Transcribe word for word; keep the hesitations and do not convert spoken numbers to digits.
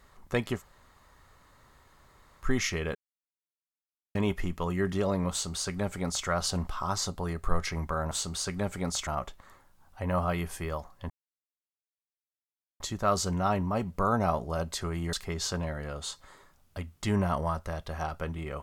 Thank you. Appreciate it. Many people, you're dealing with some significant stress and possibly approaching burn, some significant stress. I know how you feel. In two thousand nine, my burnout led to a year's case scenarios. I do not want that to happen to you.